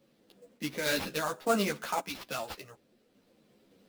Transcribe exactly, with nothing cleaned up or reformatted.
because there are plenty of copy spells in